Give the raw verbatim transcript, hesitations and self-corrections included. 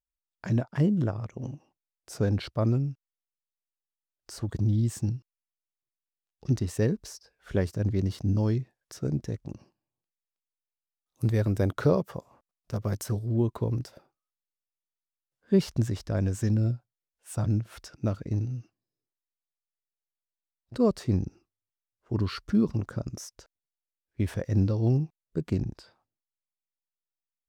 Eine Einladung zu entspannen, zu genießen und dich selbst vielleicht ein wenig neu zu entdecken. Und während dein Körper dabei zur Ruhe kommt, richten sich deine Sinne sanft nach innen. Dorthin, wo du spüren kannst, wie Veränderung beginnt.